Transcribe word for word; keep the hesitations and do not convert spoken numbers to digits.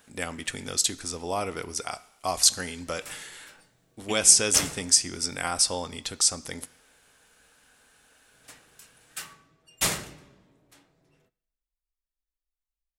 down between those two because of a lot of it was off screen. But Wes says he thinks he was an asshole and he took something.